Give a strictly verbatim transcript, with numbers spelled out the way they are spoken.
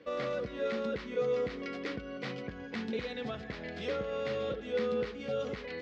Yo, yo, hey, anima. Yo, yo, yo.